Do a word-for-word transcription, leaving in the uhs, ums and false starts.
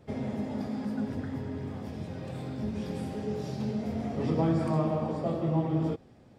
Proszę Państwa, ostatni moment.